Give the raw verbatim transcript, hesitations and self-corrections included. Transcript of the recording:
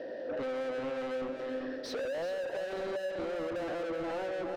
صراط الذين أنعمت